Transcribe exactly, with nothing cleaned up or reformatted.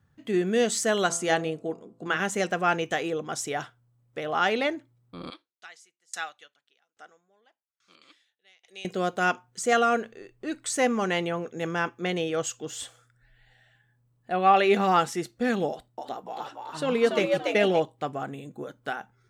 Löytyy myös sellaisia, niin kun, kun mähän sieltä vaan niitä ilmaisia pelailen, mm. tai sitten sä oot jotakin antanut mulle, mm. niin tuota, siellä on yksi semmoinen, jonne mä menin joskus, joka oli ihan siis pelottavaa. Se oli jotenkin, se oli jotenkin pelottava, niin kuin, että